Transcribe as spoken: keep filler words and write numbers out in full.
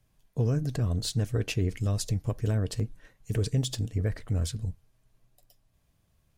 Although the dance never achieved lasting popularity, it was instantly recognizable.